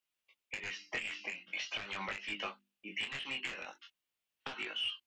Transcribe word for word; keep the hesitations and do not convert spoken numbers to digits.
Eres triste, extraño hombrecito, y tienes mi piedad. Adiós.